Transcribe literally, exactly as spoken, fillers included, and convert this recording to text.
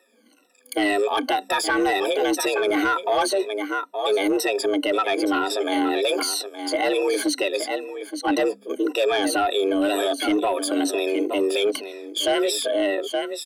Øhm, og der, der samler jeg en hel masse ting, men jeg har også en anden ting, som jeg gemmer rigtig meget, som er links til alle mulige forskellige. Og dem gemmer jeg så i noget, der hedder Pinboard, som er sådan en, en link service. Øh, service.